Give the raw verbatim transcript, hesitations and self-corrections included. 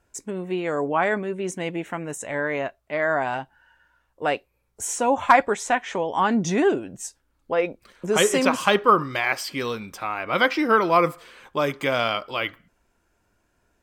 this movie, or why are movies maybe from this area era like so hypersexual on dudes? Like this I, seems... it's a hyper masculine time. I've actually heard a lot of like uh like